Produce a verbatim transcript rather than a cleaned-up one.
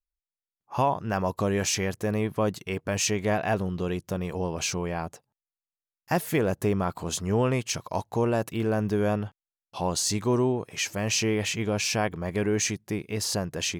ha nem akarja sérteni vagy éppenséggel elundorítani olvasóját. Efféle témákhoz nyúlni csak akkor lehet illendően, ha a szigorú és fenséges igazság megerősíti és szentesíti